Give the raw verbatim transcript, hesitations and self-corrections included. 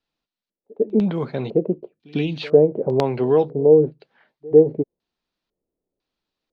The Indo-Gangetic Plains rank among the world's most densely